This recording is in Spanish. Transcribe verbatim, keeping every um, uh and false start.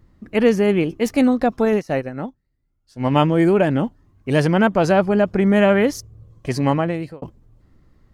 eres débil, es que nunca puedes, Aida, ¿no? Su mamá muy dura, ¿no? Y la semana pasada fue la primera vez que su mamá le dijo,